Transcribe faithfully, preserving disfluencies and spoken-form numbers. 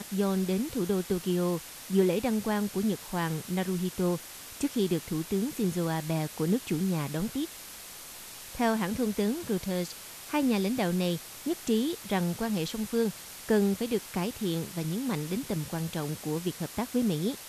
Yon đến thủ đô Tokyo dự lễ đăng quang của Nhật Hoàng Naruhito trước khi được Thủ tướng Shinzo Abe của nước chủ nhà đón tiếp. Theo hãng thông tấn Reuters, hai nhà lãnh đạo này nhất trí rằng quan hệ song phương cần phải được cải thiện và nhấn mạnh đến tầm quan trọng của việc hợp tác với Mỹ.